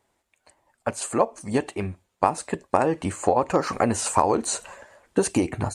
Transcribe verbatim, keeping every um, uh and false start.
Als Flop wird im Basketball die Vortäuschung eines Fouls des Gegners